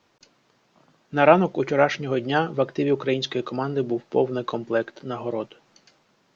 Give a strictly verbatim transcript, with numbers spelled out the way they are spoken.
На ранок учорашнього дня в активі української команди був повний комплект нагород.